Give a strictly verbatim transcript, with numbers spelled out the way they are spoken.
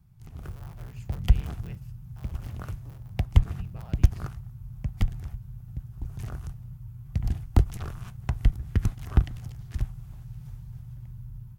flowers were made with tiny bodies.